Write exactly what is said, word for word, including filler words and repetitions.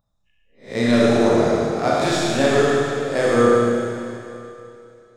in a corner. I've just never, ever